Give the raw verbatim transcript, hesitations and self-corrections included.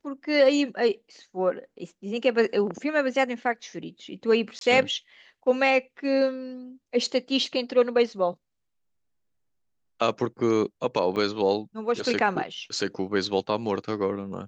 porque aí, aí se for, dizem que é, o filme é baseado em factos verídicos, e tu aí percebes Sim. como é que hum, a estatística entrou no beisebol. Ah, porque, opá, o beisebol, Não vou eu sei explicar que, o- mais. eu sei que o beisebol está morto agora, não é?